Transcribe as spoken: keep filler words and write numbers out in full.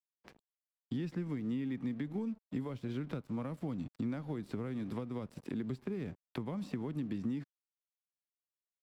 Если вы не элитный бегун и ваш результат в марафоне не находится в районе два двадцать или быстрее, то вам сегодня без них